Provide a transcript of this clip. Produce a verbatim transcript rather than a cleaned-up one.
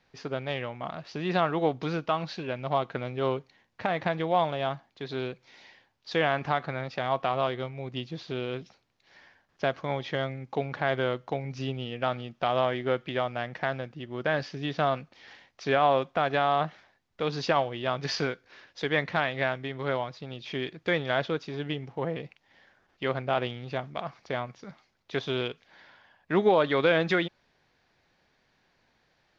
似的内容嘛。实际上，如果不是当事人的话，可能就看一看就忘了呀。就是虽然他可能想要达到一个目的，就是在朋友圈公开的攻击你，让你达到一个比较难堪的地步，但实际上，只要大家都是像我一样，就是随便看一看，并不会往心里去，对你来说其实并不会有很大的影响吧。这样子，就是如果有的人就